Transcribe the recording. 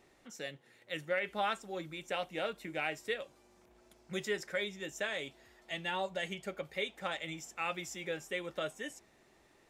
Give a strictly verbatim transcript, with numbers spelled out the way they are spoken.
Johnson, it's very possible he beats out the other two guys too, which is crazy to say. And now that he took a pay cut and he's obviously going to stay with us this